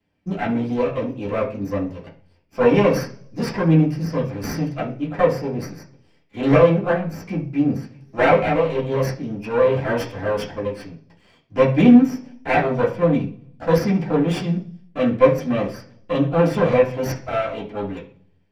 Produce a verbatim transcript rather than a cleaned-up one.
Amelia and Iraq invented. For years, these communities have received unequal services, relying on skip bins, while other areas enjoy house-to-house collection. The bins are overflowing, causing pollution and bad smells, and also health risks are a problem.